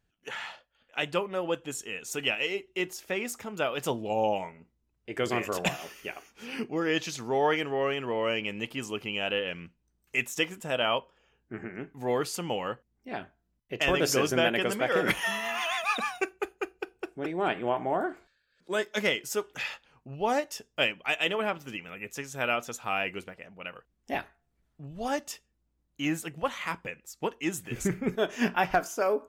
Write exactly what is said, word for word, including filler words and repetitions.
I don't know what this is. So yeah, it, its face comes out. It's a long. It goes bit. on for a while. Yeah, where it's just roaring and roaring and roaring, and Nikki's looking at it, and it sticks its head out, mm-hmm. roars some more. Yeah, it tortoises, and, and then it goes back in. What do you want? You want more? Like, okay, so what? Okay, I, I know what happens to the demon. Like, it sticks its head out, says hi, goes back in, whatever. Yeah. What is, like, what happens? What is this? I have so